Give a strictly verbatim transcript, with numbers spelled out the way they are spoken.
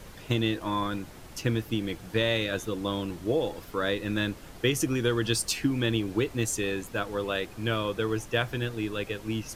pin it on Timothy McVeigh as the lone wolf, right? And then basically there were just too many witnesses that were like, no, there was definitely like at least